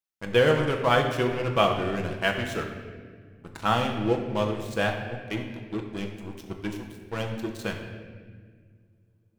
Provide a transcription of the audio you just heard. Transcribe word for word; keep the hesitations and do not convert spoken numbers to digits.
And there with her five children about her in a happy circle, the kind wolf mother sat and ate the good things which the bishop's friends had sent her.